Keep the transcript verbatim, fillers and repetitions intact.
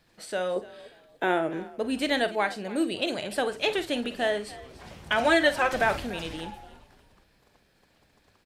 So, um, but we did end up watching the movie anyway. And so it's interesting because I wanted to talk about Community.